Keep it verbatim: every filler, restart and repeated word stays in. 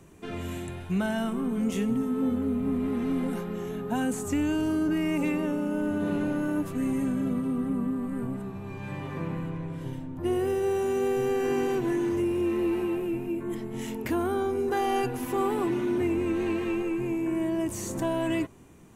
My ingenue, I'll still be here for you. Eveline, come back for me. Let's start again.